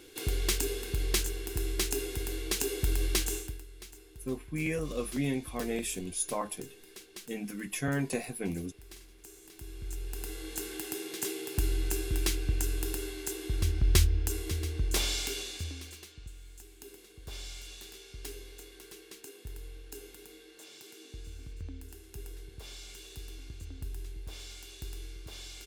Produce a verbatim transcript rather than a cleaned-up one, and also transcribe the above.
The wheel of reincarnation started, and the return to heaven was